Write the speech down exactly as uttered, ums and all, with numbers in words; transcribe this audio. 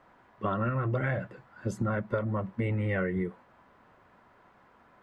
Banana bread! A sniper might be near you.